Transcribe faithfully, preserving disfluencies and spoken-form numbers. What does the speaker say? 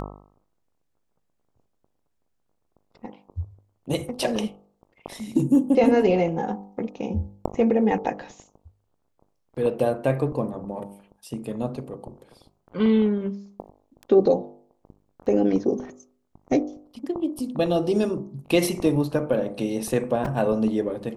Vale. Eh, chale. Ya no diré nada porque siempre me atacas. Pero te ataco con amor, así que no te preocupes. Mm, dudo. Tengo mis dudas. Ay, Bueno, dime qué si te gusta para que sepa a dónde llevarte.